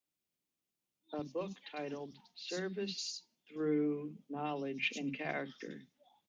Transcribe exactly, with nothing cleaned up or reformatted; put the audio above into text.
A book titled Service Through Knowledge and Character.